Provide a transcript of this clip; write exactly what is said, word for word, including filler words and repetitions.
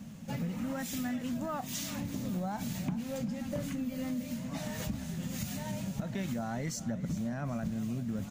Dua sembilan ribu. Dua. Dua juta sembilan ribu. Oke okay guys, dapatnya malam ini dua